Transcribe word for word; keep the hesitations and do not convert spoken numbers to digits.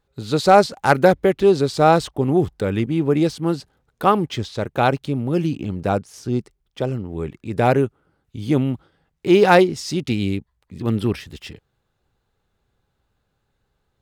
زٕساس اردہَ پیٹھ زٕساس کنُۄہُ تعلیٖمی ورۍ یَس مَنٛز کم چھِ سرکار کہِ مٲلی اِمداد سۭتۍ چلن وٲلۍ ادارٕ یِم A I C T E یٕک منظور شُدٕ چھِ؟